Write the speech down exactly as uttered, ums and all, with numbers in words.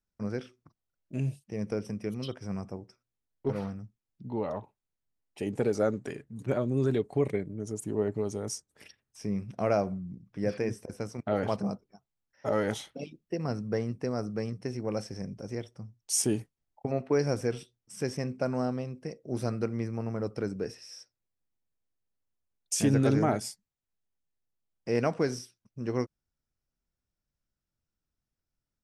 conocer. Mm, Tiene todo el sentido del mundo que sea un ataúd. Pero uf, bueno, guau. Qué interesante. A uno no se le ocurren ese tipo de cosas. sí. Ahora, fíjate, esta, esta es un A poco ver, matemática. a ver. Veinte más veinte más veinte es igual a sesenta, ¿cierto? Sí. ¿Cómo puedes hacer sesenta nuevamente usando el mismo número tres veces? En esta Sin el ocasión, más. eh, no, pues yo creo